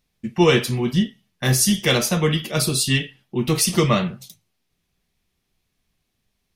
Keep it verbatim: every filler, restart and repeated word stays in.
du poète maudit ainsi qu'à la symbolique associée au toxicomane.